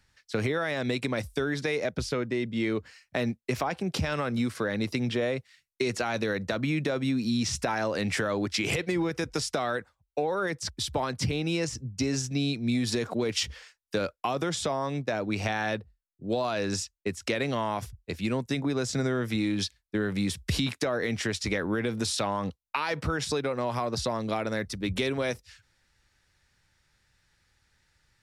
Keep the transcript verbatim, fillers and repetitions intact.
So here I am making my Thursday episode debut. And if I can count on you for anything, Jay, it's either a W W E style intro, which you hit me with at the start, or it's spontaneous Disney music, which the other song that we had was It's Getting Off. If you don't think we listen to the reviews, the reviews piqued our interest to get rid of the song. I personally don't know how the song got in there to begin with.